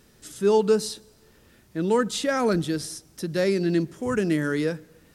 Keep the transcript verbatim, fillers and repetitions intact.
filled us. And Lord, challenge us today in an important area